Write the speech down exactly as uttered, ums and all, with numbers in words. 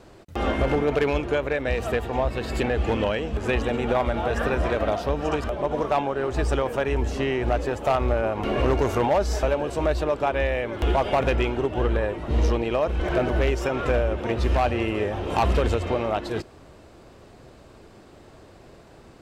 Mă bucur în primul rând că vremea este frumoasă și ține cu noi, zeci de mii de oameni pe străzile Brașovului. Mă bucur că am reușit să le oferim și în acest an un lucru frumos. Le mulțumesc celor care fac parte din grupurile junilor, pentru că ei sunt principalii actori, să spun, în acest